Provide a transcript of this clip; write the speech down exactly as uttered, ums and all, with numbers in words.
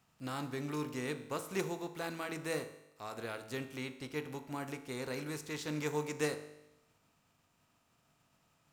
ನಾನ್ ಬೆಂಗಳೂರಿಗೆ ಬಸ್ಲಿ ಹೋಗೋ ಪ್ಲಾನ್ ಮಾಡಿದ್ದೆ, ಆದ್ರೆ ಅರ್ಜೆಂಟ್ಲಿ ಟಿಕೆಟ್ ಬುಕ್ ಮಾಡ್ಲಿಕ್ಕೆ ರೈಲ್ವೆ ಸ್ಟೇಷನ್ಗೆ ಹೋಗಿದ್ದೆ.